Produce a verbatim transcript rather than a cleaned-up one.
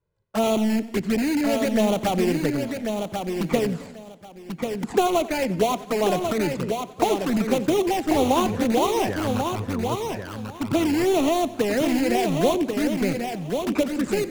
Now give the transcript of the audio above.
Um, if you knew you were getting on, I probably wouldn't take it on. Because, because it's not like I had watched a lot of tennis. Mostly because there wasn't a lot to watch. A lot to watch. He played a year and a half there, and he had had one big game. Because the